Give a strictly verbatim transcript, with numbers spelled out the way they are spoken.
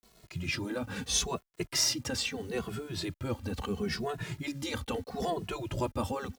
qu'il y jouait là, soit excitation nerveuse et peur d'être rejoint, ils dirent en courant deux ou trois paroles